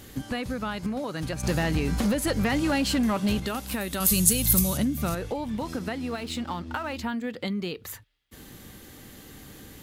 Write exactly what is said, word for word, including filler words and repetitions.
They provide more than just a value. Visit valuation rodney dot co dot n z for more info or book a valuation on oh eight hundred in depth.